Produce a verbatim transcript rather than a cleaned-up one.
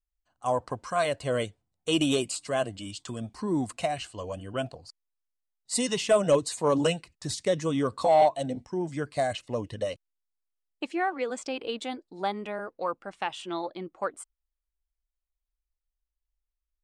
our proprietary eighty-eight strategies to improve cash flow on your rentals. See the show notes for a link to schedule your call and improve your cash flow today. If you're a real estate agent, lender, or professional in Port